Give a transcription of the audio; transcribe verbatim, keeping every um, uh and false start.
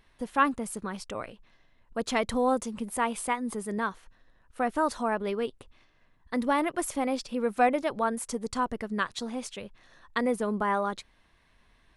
the frankness of my story, which I told in concise sentences enough, for I felt horribly weak, and when it was finished he reverted at once to the topic of natural history and his own biology.